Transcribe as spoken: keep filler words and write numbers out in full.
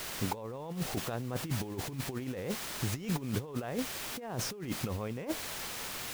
গৰম শুকান মাটিত বৰষুণ পৰিলে যি গোন্ধ ওলায় সেয়া আচৰিত নহয়নে?